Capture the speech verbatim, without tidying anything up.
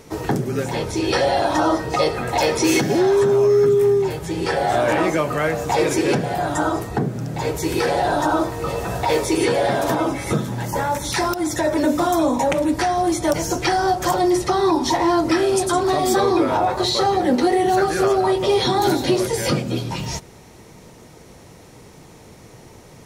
There you go, Bryce. A T L, A T L, A T L. South Shore, he's scraping the bowl. And where we go, he steps the plug, calling his phone. Child me all night long. I rock a show, then put it on so we get home. Pieces hit.